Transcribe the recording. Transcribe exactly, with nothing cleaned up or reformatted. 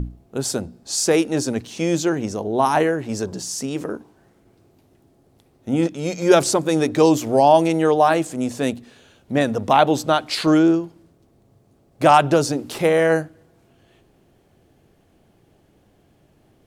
Listen, Satan is an accuser. He's a liar. He's a deceiver. And you, you, you have something that goes wrong in your life and you think, man, the Bible's not true. God doesn't care.